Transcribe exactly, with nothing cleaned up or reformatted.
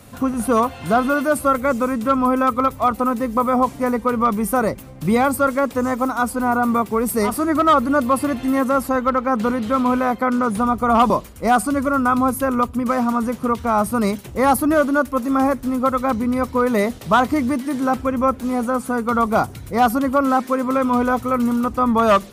খুজিছো যাৰ জৰিয়তে চৰকাৰ দৰিদ্ৰ মহিলাসকলক অৰ্থনৈতিকভাৱে শক্তিশালী কৰিব বিচাৰে। বিহাৰ চৰকাৰে তেনে এখন আঁচনি আৰম্ভ কৰিছে। আঁচনিখনৰ অধীনত বছৰি তিনি হাজাৰ ছয়শ টকা দৰিদ্ৰ মহিলা একাউণ্টত জমা কৰা হ'ব। এই আঁচনিখনৰ নাম হৈছে লক্ষ্মীবাই সামাজিক সুৰক্ষা আঁচনি। এই আঁচনিৰ অধীনত প্ৰতিমাহে তিনিশ টকা বিনিয়োগ কৰিলে বাৰ্ষিক ভিত্তিত লাভ কৰিব তিনি হাজাৰ ছয়শ টকা। এই আঁচনিখন লাভ কৰিবলৈ মহিলাসকলৰ নিম্নতম বয়স